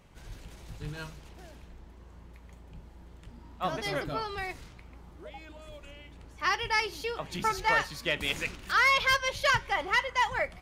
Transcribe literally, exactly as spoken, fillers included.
Now. Oh, oh there's a boomer. Reloading. How did I shoot oh, Jesus from Christ, that? You scared me. I have a shotgun. How did that work?